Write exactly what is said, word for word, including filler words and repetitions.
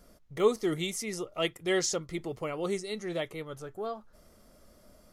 go through, he sees, like, there's some people point out, well, he's injured that game. It's like, well,